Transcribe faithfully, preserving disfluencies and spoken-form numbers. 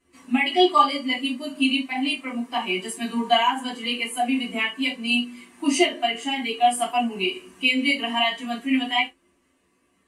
Medical college Lakhimpur Kheri पहली प्रमुखता है जिसमें दूर दराज व जिले के सभी विद्यार्थी अपनी कुशल परीक्षाएं देकर सफल होंगे। केंद्रीय गृह राज्य मंत्री ने बताया